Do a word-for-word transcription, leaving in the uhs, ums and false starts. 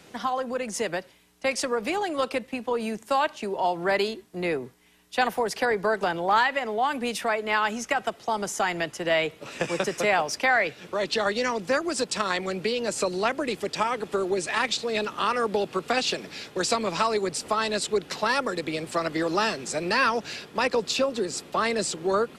Hollywood exhibit takes a revealing look at people you thought you already knew. Channel four's Kerry Berglund live in Long Beach right now. He's got the plum assignment today with details. Kerry. Right, Jar. You know, there was a time when being a celebrity photographer was actually an honorable profession, where some of Hollywood's finest would clamor to be in front of your lens. And now, Michael Childers' finest work